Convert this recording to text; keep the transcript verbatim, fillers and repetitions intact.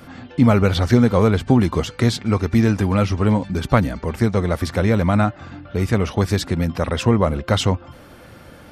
y malversación de caudales públicos, que es lo que pide el Tribunal Supremo de España. Por cierto, que la Fiscalía alemana le dice a los jueces que mientras resuelvan el caso,